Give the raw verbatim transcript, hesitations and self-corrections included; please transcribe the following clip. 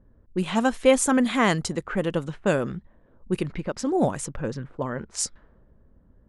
We have a fair sum in hand to the credit of the firm. We can pick up some more, I suppose, in Florence."